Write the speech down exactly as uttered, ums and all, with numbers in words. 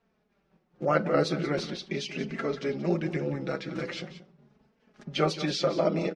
Why do I say the rest is history? Because they know they didn't win that election. Justice Salami